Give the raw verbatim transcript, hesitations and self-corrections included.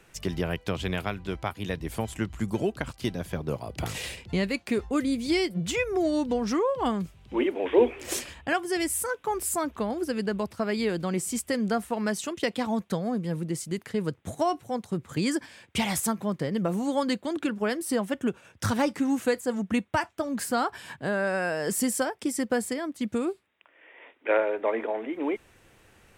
qui est le directeur général de Paris La Défense, le plus gros quartier d'affaires d'Europe. Et avec Olivier Dumeau, bonjour. Oui, bonjour. Alors vous avez cinquante-cinq ans, vous avez d'abord travaillé dans les systèmes d'information, puis à quarante ans, eh bien, vous décidez de créer votre propre entreprise, puis à la cinquantaine, eh bien, vous vous rendez compte que le problème c'est en fait le travail que vous faites, ça vous plaît pas tant que ça. Euh, c'est ça qui s'est passé un petit peu ? Ben, dans les grandes lignes, oui.